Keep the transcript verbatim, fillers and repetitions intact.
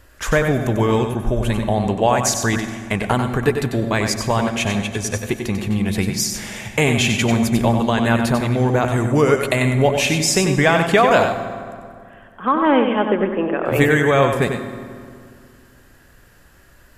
travelled the world reporting on the widespread and unpredictable ways climate change is affecting communities. And she joins me on the line now to tell me more about her work and what she's seen. Brianna, kia ora. Hi, how's everything going? Very well, thank you.